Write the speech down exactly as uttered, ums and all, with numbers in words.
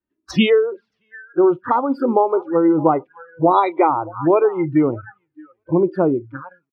tears. There was probably some moments where he was like, why, God? What are you doing? Let me tell you, God